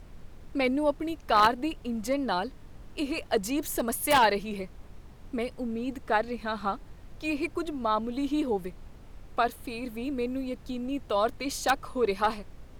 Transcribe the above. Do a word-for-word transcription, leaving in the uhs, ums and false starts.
ਮੈਨੂੰ ਆਪਣੀ ਕਾਰ ਦੇ ਇੰਜਣ ਨਾਲ ਇਹ ਅਜੀਬ ਸਮੱਸਿਆ ਆ ਰਹੀ ਹੈ। ਮੈਂ ਉਮੀਦ ਕਰ ਰਿਹਾ ਹਾਂ ਕੀ ਇਹ ਕੁੱਝ ਮਾਮੂਲੀ ਹੀ ਹੋਵੇ, ਪਰ ਫਿਰ ਵੀ ਮੈਨੂੰ ਯਕੀਨੀ ਤੌਰ 'ਤੇ ਸ਼ੱਕ ਹੋ ਰਿਹਾ ਹੈ।